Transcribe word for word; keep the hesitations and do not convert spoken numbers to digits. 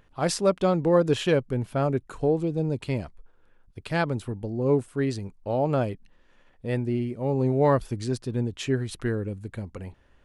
I slept on board the ship and found it colder than the camp. The cabins were below freezing all night, and the only warmth existed in the cheery spirit of the company.